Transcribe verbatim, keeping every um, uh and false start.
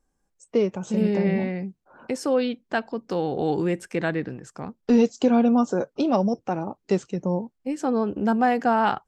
ステータスみたいな。えー、えそういったことを植え付けられるんですか？植え付けられます。今思ったらですけど。え、その名前が